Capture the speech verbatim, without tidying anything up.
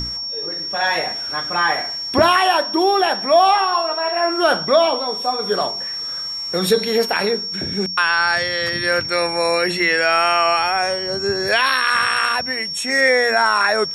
De praia, na praia. Praia do Leblon! Na praia do Leblon! Não, salve, vilão. Eu não sei porque você tá rindo. Ai, eu tô bom, girão. Ai, meu Deus. Ah, mentira! Eu